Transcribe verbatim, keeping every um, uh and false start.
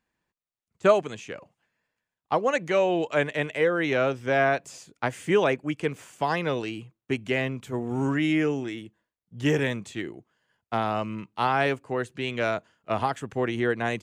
to open the show, I want to go an, an area that I feel like we can finally begin to really get into. Um, I, of course, being a, a Hawks reporter here at ninety-two